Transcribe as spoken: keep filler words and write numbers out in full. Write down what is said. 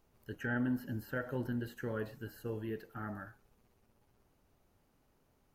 The Germans encircled and destroyed the Soviet armour.